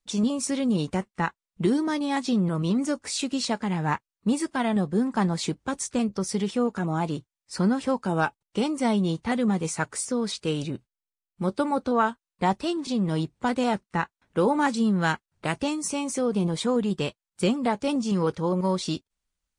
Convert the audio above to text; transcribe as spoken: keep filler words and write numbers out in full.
辞任するに至ったルーマニア人の民族主義者からは、自らの文化の出発点とする評価もあり、その評価は現在に至るまで錯綜している。もともとはラテン人の一派であったローマ人はラテン戦争での勝利で全ラテン人を統合し、